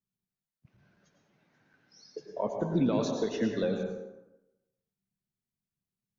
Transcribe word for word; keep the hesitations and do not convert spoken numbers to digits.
After the last patient left,